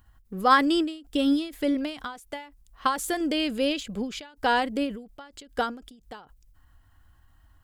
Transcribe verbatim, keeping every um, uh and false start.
वानी ने केइयें फिल्में आस्तै हासन दे वेश भूषाकार दे रूपा च कम्म कीता।